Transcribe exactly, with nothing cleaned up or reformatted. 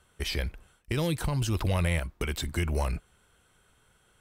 It only comes with one amp, but it's a good one.